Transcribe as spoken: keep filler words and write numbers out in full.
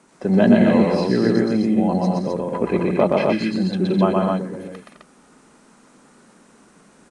The manual seriously warns about putting butt cheeks into the microwave.